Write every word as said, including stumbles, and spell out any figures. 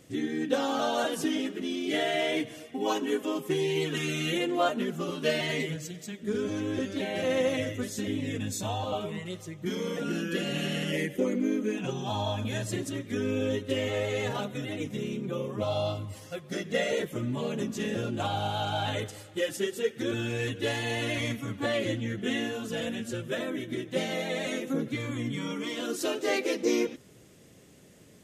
Who does Ebony? Wonderful feeling, wonderful day. Yes, it's a good day for singing a song, and it's a good day for moving along. Yes, it's a good day. How could anything go wrong? A good day from morning till night. Yes, it's a good day for paying your bills, and it's a very good day for curing your ills. So take a deep